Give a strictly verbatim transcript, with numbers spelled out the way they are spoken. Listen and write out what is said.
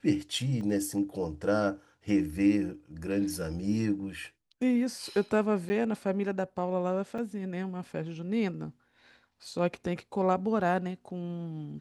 divertir, né, se encontrar, rever grandes amigos. E isso, eu tava vendo, a família da Paula lá vai fazer, né, uma festa junina, só que tem que colaborar, né, com